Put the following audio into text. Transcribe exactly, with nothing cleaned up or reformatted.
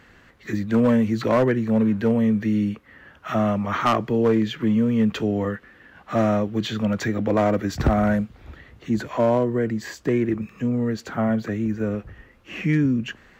because he's doing. He's already going to be doing the um, Hot Boys reunion tour, uh, which is going to take up a lot of his time. He's already stated numerous times that he's a huge